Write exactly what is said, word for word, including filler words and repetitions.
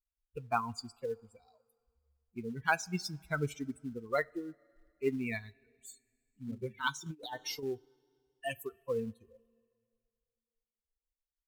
to balance these characters out. You know, there has to be some chemistry between the director and the actors. You know, there has to be actual effort put into it.